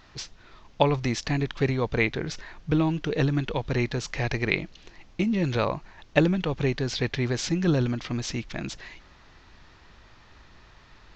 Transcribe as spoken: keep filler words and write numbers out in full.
All of these standard query operators belong to element operators category. In general, element operators retrieve a single element from a sequence.